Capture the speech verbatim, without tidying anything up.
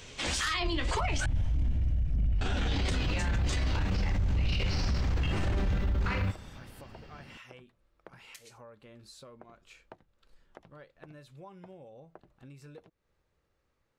I mean, of course. Yeah, I, I fucking I hate I hate horror games so much. Right, and there's one more, and he's a little.